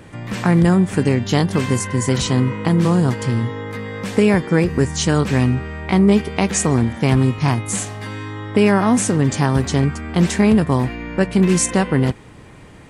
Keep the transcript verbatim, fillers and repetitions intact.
are known for their gentle disposition and loyalty. They are great with children and make excellent family pets. They are also intelligent and trainable, but can be stubborn at